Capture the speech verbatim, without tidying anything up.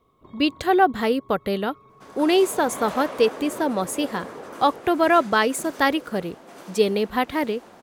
ବିଠଲ୍ଲଭାଇ ପଟେଲ ଉଣେଇଶ ଶହ ତେତିଶ ମସିହା ଅକ୍ଟୋବର ବାଇଶ ତାରିଖରେ ଜେନେଭାଠାରେ